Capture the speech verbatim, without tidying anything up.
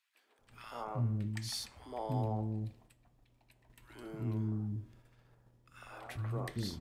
Um, small room. Uh, drums.